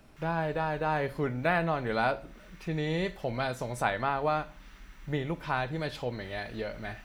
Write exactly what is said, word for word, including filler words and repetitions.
ได้ได้ได้คุณแน่นอนอยู่แล้วทีนี้ผมสงสัยมากว่ามีลูกค้าที่มาชมอย่างเงี้ยเยอะไหม